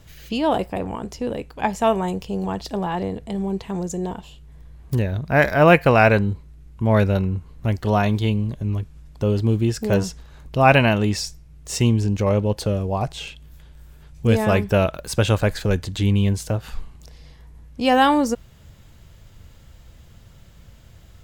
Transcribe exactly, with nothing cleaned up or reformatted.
feel like I want to. Like, I saw Lion King, watched Aladdin, and one time was enough. Yeah, I, I like Aladdin more than like the Lion King and like those movies, because yeah. Aladdin at least seems enjoyable to watch with yeah. like the special effects for like the genie and stuff. Yeah, that one was